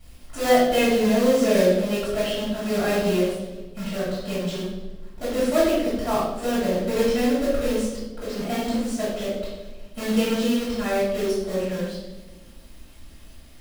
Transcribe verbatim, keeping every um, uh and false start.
Let there be no reserve in the expression of your ideas, interrupted Genji. But before they could talk further, the return of the priest put an end to the subject, and Genji retired to his quarters.